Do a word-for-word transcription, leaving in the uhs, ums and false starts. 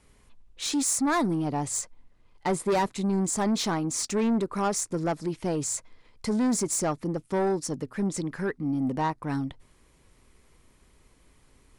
She's smiling at us, as the afternoon sunshine streamed across the lovely face to lose itself in the folds of the crimson curtain in the background.